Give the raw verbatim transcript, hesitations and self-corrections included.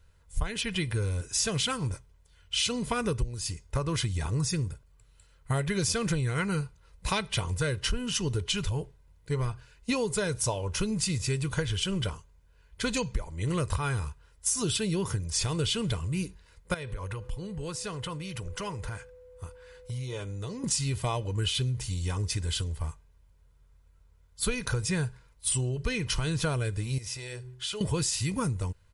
凡是这个向上的生发的东西，它都是阳性的。而这个香椿芽呢，它长在春树的枝头，对吧？又在早春季节就开始生长，这就表明了它呀自身有很强的生长力，代表着蓬勃向上的一种状态啊，也能激发我们身体阳气的生发。所以可见祖辈传下来的一些生活习惯当中，